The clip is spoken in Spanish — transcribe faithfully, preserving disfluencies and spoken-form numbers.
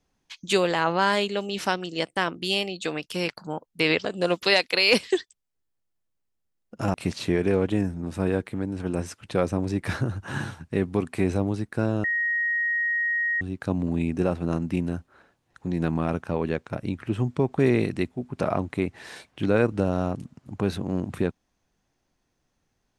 Yo la bailo, mi familia también, y yo me quedé como, de verdad, no lo podía creer. Ah, qué chévere, oye, no sabía que en Venezuela se escuchaba esa música, eh, porque esa música, música muy de la zona andina, Cundinamarca, Boyacá, incluso un poco de, de Cúcuta, aunque yo la verdad, pues un- fui a